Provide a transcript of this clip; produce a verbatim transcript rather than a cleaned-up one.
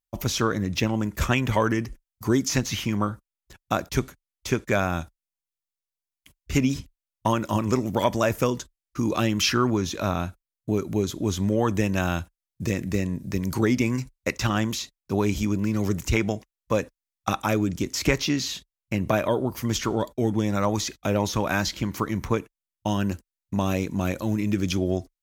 officer and a gentleman, kind-hearted, great sense of humor, uh, took took uh, pity on on little Rob Liefeld, who I am sure was uh, was was more than uh, than than than grating at times, the way he would lean over the table. But uh, I would get sketches and buy artwork from Mister Ordway, and I'd always I'd also ask him for input on my my own individual